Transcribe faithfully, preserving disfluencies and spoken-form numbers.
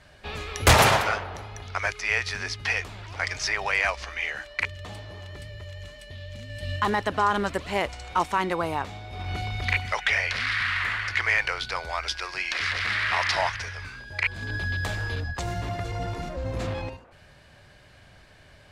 I'm at the edge of this pit. I can see a way out from here. I'm at the bottom of the pit. I'll find a way up. Okay. The commandos don't want us to leave. I'll talk to them.